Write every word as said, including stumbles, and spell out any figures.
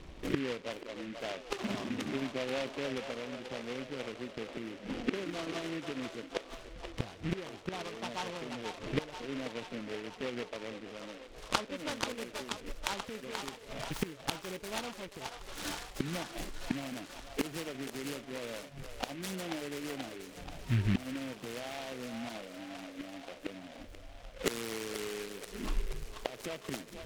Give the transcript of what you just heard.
Sì, appartamentato. No, quindi aveva quello per un disabilito era tutto qui. Però normalmente non si fa. Bien, claro, está a cargo de la... Una costumbre, de hotel para un disabilito. ¿Al que al que le pegaron fue usted? No, no, no. Eso es lo que quería aclarar. A mí no me agredió nadie. Uh-huh. No, no me pegaron, nada, no, no, no pasó nada. Eh, acá sí.